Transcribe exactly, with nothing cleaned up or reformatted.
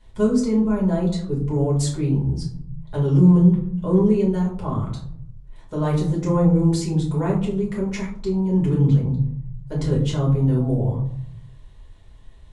closed in by night with broad screens, and illumined only in that part. The light of the drawing room seems gradually contracting and dwindling, until it shall be no more.